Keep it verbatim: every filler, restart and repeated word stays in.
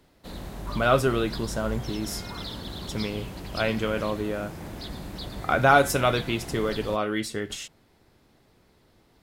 But that was a really cool sounding piece to me. I enjoyed all the, uh, uh, that's another piece too where I did a lot of research.